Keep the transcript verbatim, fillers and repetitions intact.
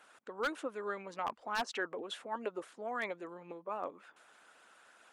The roof of the room was not plastered, but was formed of the flooring of the room above.